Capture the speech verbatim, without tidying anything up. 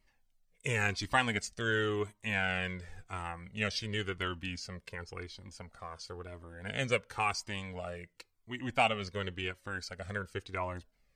And she finally gets through, and, um, you know, she knew that there would be some cancellation, some costs or whatever. And it ends up costing, like, we, we thought it was going to be at first, like one hundred fifty dollars